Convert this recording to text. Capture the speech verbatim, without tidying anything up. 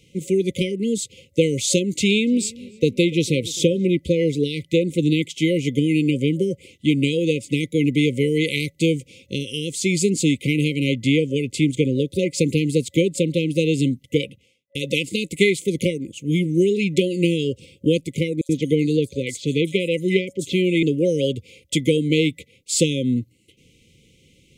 For the Cardinals, there are some teams that they just have so many players locked in for the next year. As you're going in November, you know that's not going to be a very active uh, offseason, so you kind of have an idea of what a team's going to look like. Sometimes that's good, sometimes that isn't good. Uh, that's not the case for the Cardinals. We really don't know what the Cardinals are going to look like. So they've got every opportunity in the world to go make some